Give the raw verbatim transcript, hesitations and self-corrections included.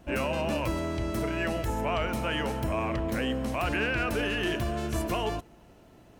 Вперед, триумфальною аркой победы стал